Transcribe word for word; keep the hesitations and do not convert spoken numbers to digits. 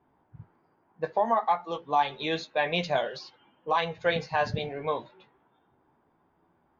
The former up-loop line used by Midhurst line trains has been removed.